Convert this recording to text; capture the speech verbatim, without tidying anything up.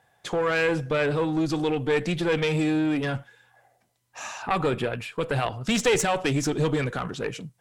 Torres, but he'll lose a little bit. D J LeMahieu, you know, I'll go Judge. What the hell? If he stays healthy, he's, he'll be in the conversation.